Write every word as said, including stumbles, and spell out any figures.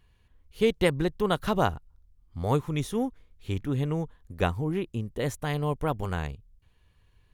সেই টেবলেটটো নাখাবা। মই শুনিছোঁ সেইটো হেনো গাহৰিৰ ইণ্টেষ্টাইনৰ পৰা বনায়।